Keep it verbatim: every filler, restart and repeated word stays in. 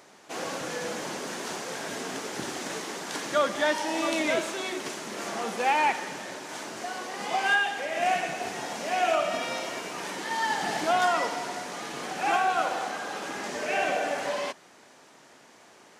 Go, Jesse! Jesse! Oh, Zach! Go! Go!